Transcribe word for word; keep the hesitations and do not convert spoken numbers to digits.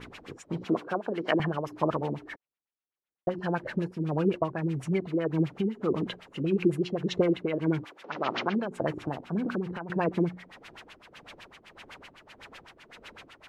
Die Maßnahme neue organisiert werden, Hilfe und Pflege sichergestellt werden, aber anders als bei anderen Krankheiten